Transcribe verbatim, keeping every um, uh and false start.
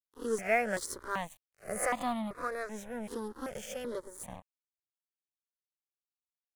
He was very much surprised, and sat down in a corner of his room feeling quite ashamed of himself.